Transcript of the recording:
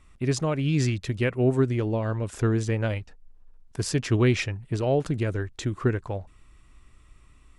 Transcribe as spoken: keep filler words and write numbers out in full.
It is not easy to get over the alarm of Thursday night. The situation is altogether too critical.